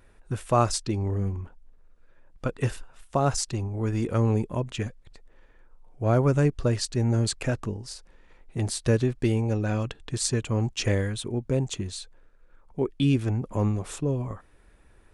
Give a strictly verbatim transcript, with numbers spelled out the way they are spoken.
the fasting room. But if fasting were the only object, why were they placed in those kettles, instead of being allowed to sit on chairs or benches, or even on the floor?